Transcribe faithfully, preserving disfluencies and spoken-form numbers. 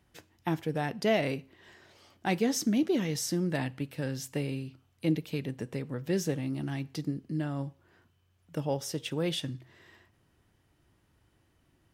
after that day. I guess maybe I assumed that because they indicated that they were visiting and I didn't know the whole situation.